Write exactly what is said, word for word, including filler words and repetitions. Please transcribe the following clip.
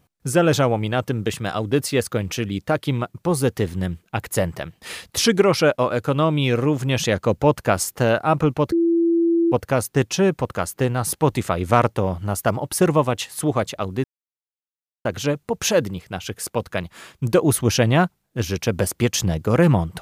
Zależało mi na tym, byśmy audycję skończyli takim pozytywnym akcentem. Trzy grosze o ekonomii również jako podcast Apple Podcast. Podcasty czy podcasty na Spotify. Warto nas tam obserwować, słuchać audycji, także poprzednich naszych spotkań. Do usłyszenia, życzę bezpiecznego remontu.